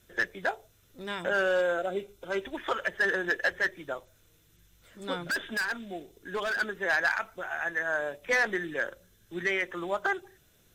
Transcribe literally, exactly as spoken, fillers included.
الاساتذه نعم آه راهي راهي توصل الاساتذه نعم باش نعموا اللغه الامازيغيه على على كامل ولايات الوطن.